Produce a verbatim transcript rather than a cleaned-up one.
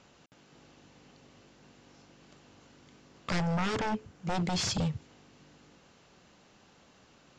кальмары би би си